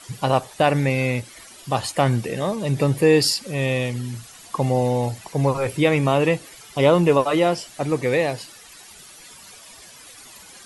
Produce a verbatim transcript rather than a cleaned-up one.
adaptarme bastante, ¿no? Entonces, eh, como, como decía mi madre, allá donde vayas, haz lo que veas.